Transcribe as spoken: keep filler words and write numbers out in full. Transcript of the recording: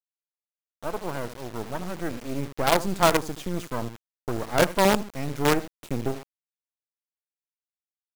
Audible has over one hundred eighty thousand titles to choose from for your iPhone, Android, Kindle,